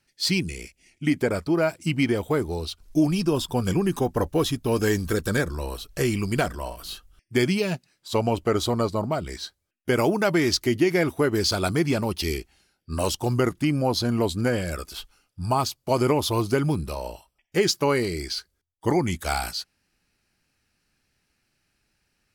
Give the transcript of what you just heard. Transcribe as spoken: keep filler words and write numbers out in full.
Cine, literatura y videojuegos unidos con el único propósito de entretenerlos e iluminarlos. De día, somos personas normales, pero una vez que llega el jueves a la medianoche, nos convertimos en los nerds más poderosos del mundo. Esto es Crónicas